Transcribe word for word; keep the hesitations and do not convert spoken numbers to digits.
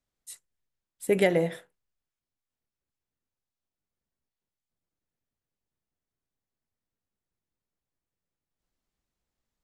C'est galère.